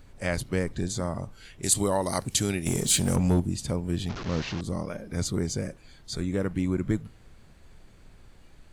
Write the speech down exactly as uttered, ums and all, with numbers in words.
aspect is uh, it's where all the opportunity is. You know, movies, television, commercials, all that. That's where it's at. So you got to be with a big